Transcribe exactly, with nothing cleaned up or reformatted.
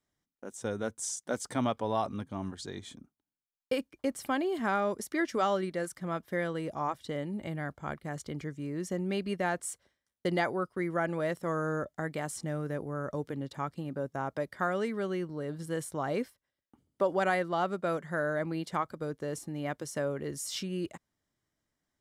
That's uh, that's that's come up a lot in the conversation. It, it's funny how spirituality does come up fairly often in our podcast interviews, and maybe that's the network we run with, or our guests know that we're open to talking about that. But Carly really lives this life. But what I love about her, and we talk about this in the episode, is she